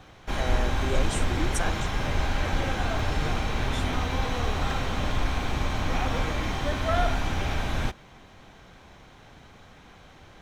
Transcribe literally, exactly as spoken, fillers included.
آه بيعيش في بيتزا عايش.